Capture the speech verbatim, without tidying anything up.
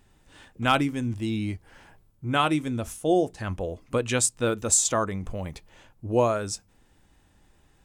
Not even the not even the full temple, but just the, the starting point was